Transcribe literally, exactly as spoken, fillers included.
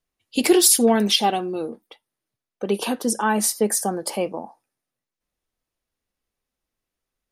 He could have sworn the shadow moved, but he kept his eyes fixed on the table.